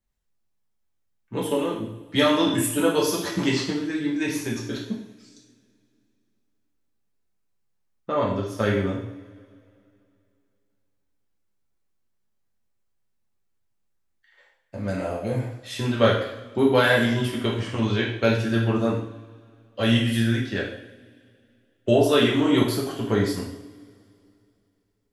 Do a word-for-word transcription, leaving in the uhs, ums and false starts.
Ama sonra bir yandan üstüne basıp geçebilir gibi de hissediyorum. Tamamdır, saygıdan. Hemen abi. Şimdi bak, bu bayağı ilginç bir kapışma olacak. Belki de buradan ayı gücü dedik ya. Boz ayı mı yoksa kutup ayısı mı?